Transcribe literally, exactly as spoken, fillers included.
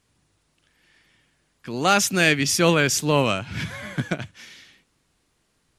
Классное, веселое слово.